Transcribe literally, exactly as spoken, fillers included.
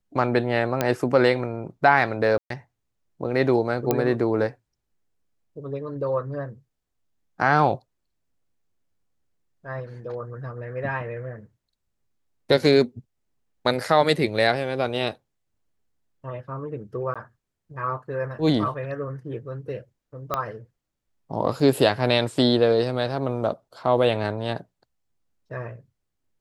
มันเป็นไงบ้างไอ้ซูเปอร์เล็กมันได้เหมือนเดิมไหมมึงได้ดูไหมกูไม่ซูเปอร์เล็กได้ดูเลยซูเปอร์เล็กมันโดนเพื่อนอ้าวใช่มันโดนมันทำอะไรไม่ได้เลยเพื่อนก็คือมันเข้าไม่ถึงแล้วใช่ไหมตอนเนี้ยใช่เขาไม่ถึงตัวยาวเกินอ่ะอุ้ยเขาเป็นแค่โดนถีบโดนเตะโดนต่อยอ๋อก็คือเสียคะแนนฟรีเลยใช่ไหมถ้ามันแบบเข้าไปอย่างนั้นเนี่ยใช่